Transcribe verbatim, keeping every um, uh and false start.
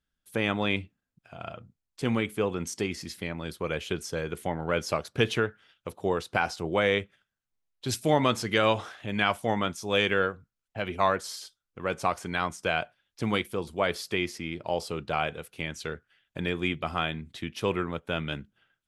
family, uh, Tim Wakefield and Stacy's family is what I should say. The former Red Sox pitcher, of course, passed away just four months ago. And now four months later, heavy hearts, the Red Sox announced that Tim Wakefield's wife, Stacy, also died of cancer, and they leave behind two children with them. And